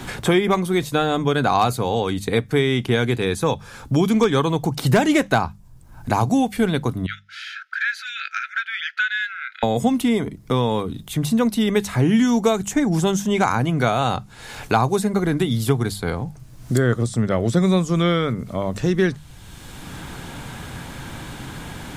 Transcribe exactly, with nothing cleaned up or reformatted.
저희 방송에 지난번에 나와서 이제 에프에이 계약에 대해서 모든 걸 열어놓고 기다리겠다라고 표현을 했거든요. 어, 홈팀, 어, 지금 친정팀의 잔류가 최우선 순위가 아닌가라고 생각을 했는데 이적을 했어요. 네, 그렇습니다. 오세근 선수는, 어, 케이비엘